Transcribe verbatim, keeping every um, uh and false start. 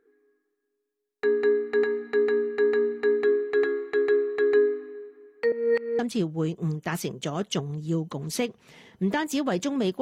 今次會晤達成咗重要共識，唔單止為中美